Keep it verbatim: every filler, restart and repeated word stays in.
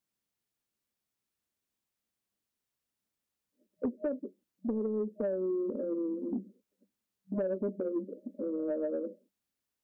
Except there is a, um, there is a big, uh,